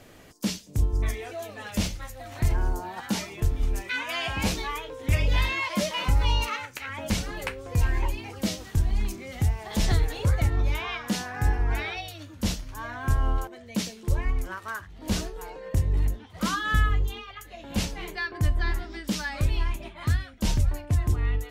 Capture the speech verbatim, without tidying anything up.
Karaoke night.